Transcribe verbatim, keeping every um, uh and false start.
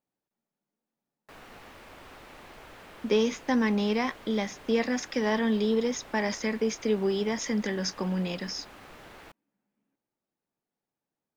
De esta manera, las tierras quedaron libres para ser distribuidas entre los comuneros.